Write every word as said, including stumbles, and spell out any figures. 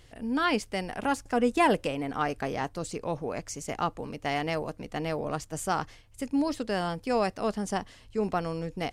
naisten raskauden jälkeinen aika jää tosi ohueksi, se apu mitä ja neuvot, mitä neuvolasta saa. Sitten muistutetaan, että joo, että oothan sä jumpannut nyt ne